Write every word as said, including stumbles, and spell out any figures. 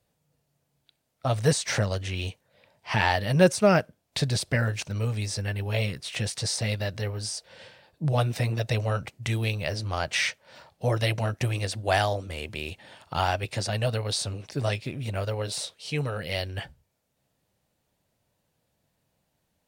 of this trilogy had. And that's not to disparage the movies in any way. It's just to say that there was one thing that they weren't doing as much, or they weren't doing as well, maybe. Uh, because I know there was some, like, you know, there was humor in